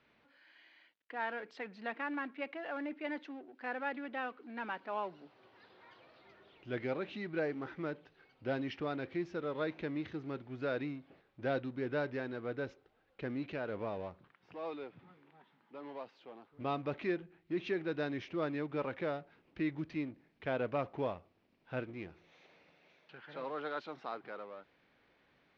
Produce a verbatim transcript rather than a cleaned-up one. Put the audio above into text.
جلەکانمان پێکرد ئەوەی پێ نەچوو کارەباریوەدا نەما تەواو بوو. لە گەڕەکی ئیبراهیم محەممەد دانیشتوانەکەی سەرەڕای کەمی خزمەتگوزاری داد و بێدادیانە بەدەست کەمی کارەباوە. مامبەکر یەکێک لە دانیشتوانی ئەو گەڕەکە پێی گوتین کارەبا کووە هەر نییە. ڕۆژێکا چەند ساعت کارەبا؟